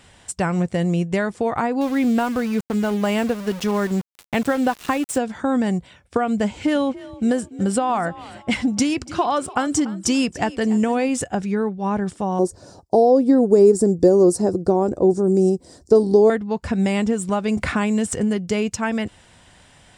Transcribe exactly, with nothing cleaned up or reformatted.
down within me. Therefore, I will remember you from the land of the Jordan and from the heights of Hermon, from the hill Mizar. Deep calls unto deep at the noise of your waterfalls. All your waves and billows have gone over me. The Lord will command his loving kindness in the daytime and